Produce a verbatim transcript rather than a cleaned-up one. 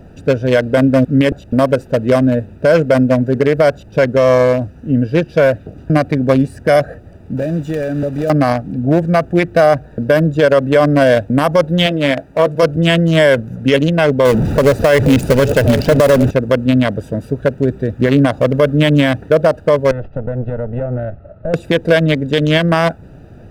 Myślę, że jak będą mieć nowe stadiony, też będą wygrywać, czego im życzę. Na tych boiskach będzie robiona główna płyta, będzie robione nawodnienie, odwodnienie w Bielinach, bo w pozostałych miejscowościach nie trzeba robić odwodnienia, bo są suche płyty. W Bielinach odwodnienie. Dodatkowo jeszcze będzie robione oświetlenie, gdzie nie ma.